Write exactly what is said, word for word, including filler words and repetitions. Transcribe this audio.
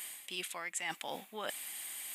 He, for example, would.